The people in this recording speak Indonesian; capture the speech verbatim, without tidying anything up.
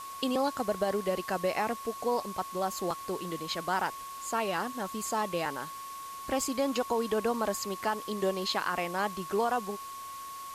Inilah kabar baru dari K B R pukul empat belas waktu Indonesia Barat. Saya Nafisa Deana. Presiden Joko Widodo meresmikan Indonesia Arena di Gelora Bung